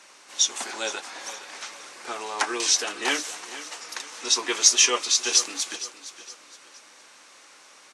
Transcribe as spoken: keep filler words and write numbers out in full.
Suffolk leather parallel rule stand here. This will give us the shortest distance.